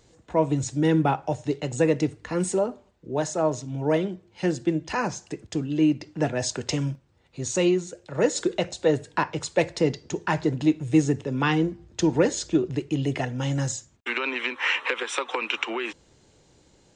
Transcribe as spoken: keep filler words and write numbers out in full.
Province member of the Executive Council, Wessels Mooreng, has been tasked to lead the rescue team. He says rescue experts are expected to urgently visit the mine to rescue the illegal miners. We don't even have a second to waste.